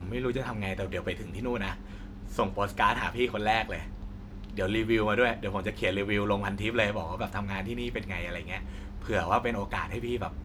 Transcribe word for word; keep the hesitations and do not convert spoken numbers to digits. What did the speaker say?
ไม่รู้จะทำไงแต่เดี๋ยวไปถึงที่นู่นนะส่งโปสการ์ดหาพี่คนแรกเลยเดี๋ยวรีวิวมาด้วยเดี๋ยวผมจะเขียนรีวิวลงพันทิปเลยบอกว่าแบบทำงานที่นี่เป็นไงอะไรเงี้ยเผื่อว่าเป็นโอกาสให้พี่แบบ